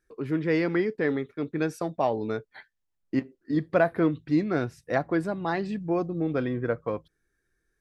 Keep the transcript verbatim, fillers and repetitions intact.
O Jundiaí é meio termo entre Campinas e São Paulo, né? E ir pra Campinas é a coisa mais de boa do mundo ali em Viracopos.